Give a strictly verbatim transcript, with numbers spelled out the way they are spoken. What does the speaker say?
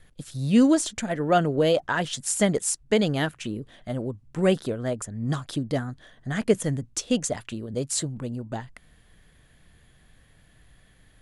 If you was to try to run away, I should send it spinning after you, and it would break your legs and knock you down, and I could send the Tigs after you, and they'd soon bring you back.